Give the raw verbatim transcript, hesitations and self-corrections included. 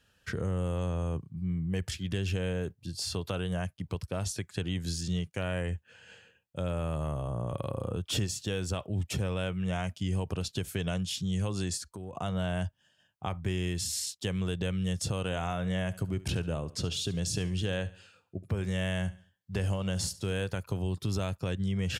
mi přijde, že jsou tady nějaký podcasty, které vznikají uh, čistě za účelem nějakého prostě finančního zisku a ne aby s těm lidem něco reálně jakoby předal, což si myslím, že úplně dehonestuje takovou tu základní myšlenku.